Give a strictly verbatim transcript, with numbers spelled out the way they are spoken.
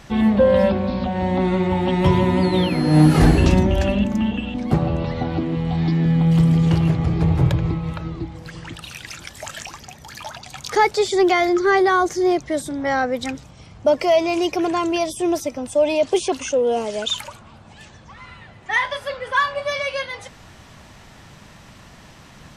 Kaç yaşına geldin hala altını yapıyorsun be abicim. Bak ellerini yıkamadan bir yere sürme sakın. Sonra yapış yapış oluyor her yer. Neredesin kız? Hangi deliğe girdin?